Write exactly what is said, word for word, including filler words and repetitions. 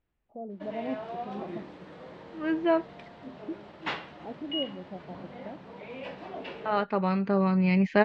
خالص، بلا نفس كلها. بالظبط. اكيد الرفاقة اكتر. اه طبعا طبعا، يعني صراحة